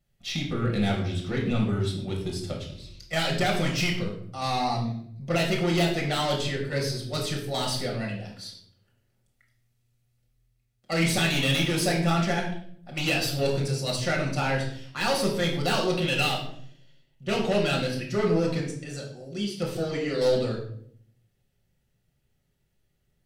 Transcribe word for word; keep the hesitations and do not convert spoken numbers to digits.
cheaper and averages great numbers with his touches. Yeah, definitely cheaper. Um, but I think what you have to acknowledge here, Chris, is what's your philosophy on running backs? Are you signing any to a second contract? I mean, yes, Wilkins has less tread on the tires. I also think, without looking it up, don't quote me on this, but Jordan Wilkins is at least a full year older